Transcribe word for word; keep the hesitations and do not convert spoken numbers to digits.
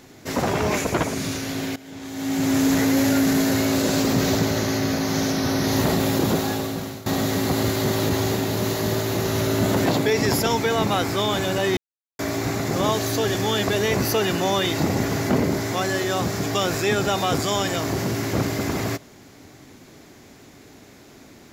Expedição pela Amazônia, olha aí. No Alto Solimões, Belém do Solimões. Olha aí, ó, os banzeiros da Amazônia.